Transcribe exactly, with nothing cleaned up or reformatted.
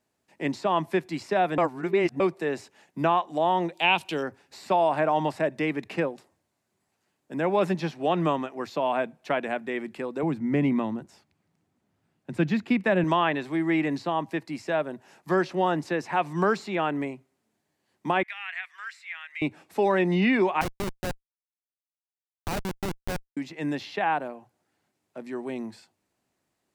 In Psalm fifty-seven, Ruth wrote this not long after Saul had almost had David killed. And there wasn't just one moment where Saul had tried to have David killed. There was many moments. And so just keep that in mind as we read in Psalm fifty-seven. Verse one says, have mercy on me. My God, have mercy on me, for in you I will refuge in the shadow of your wings.